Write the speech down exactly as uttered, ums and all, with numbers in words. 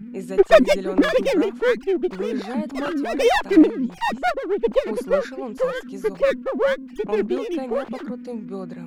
Из-за тех зеленых дубрав выезжает матерый старый Витязь. Услышал он царский зов. Он бил коня по крутым бедрам